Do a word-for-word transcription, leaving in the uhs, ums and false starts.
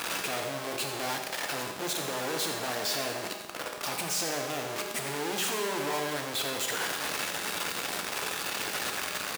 Uh, when looking back, I would push the ball this by his head. I can settle in and reach for a little lower in his holster.